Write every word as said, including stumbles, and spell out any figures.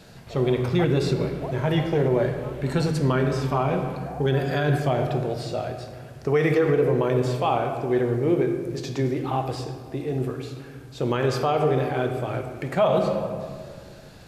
So we're going to clear this away. Now how do you clear it away? Because it's minus five, we're going to add five to both sides. The way to get rid of a minus five, the way to remove it, is to do the opposite, the inverse. So minus five, we're going to add five because